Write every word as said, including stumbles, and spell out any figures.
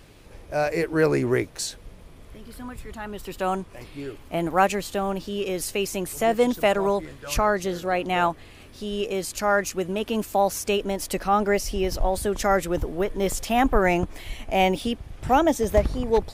uh, it really reeks. Thank you so much for your time, Mister Stone. Thank you. And Roger Stone, he is facing seven federal charges right now. He is charged with making false statements to Congress. He is also charged with witness tampering, and he promises that he will